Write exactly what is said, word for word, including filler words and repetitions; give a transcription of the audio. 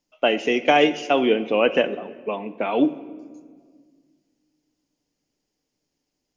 第四街收養咗一隻流浪狗